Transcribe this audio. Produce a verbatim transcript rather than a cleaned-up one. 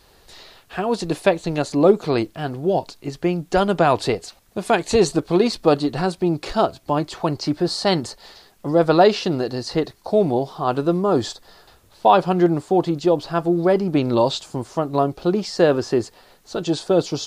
How is it affecting us locally, and what is being done about it? The fact is, the police budget has been cut by twenty percent, a revelation that has hit Cornwall harder than most. five hundred forty jobs have already been lost from frontline police services, such as first responders,